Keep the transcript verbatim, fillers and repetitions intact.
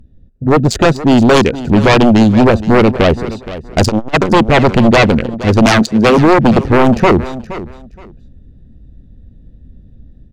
We'll discuss the latest regarding the U S border crisis, as another Republican governor has announced they will be deploying troops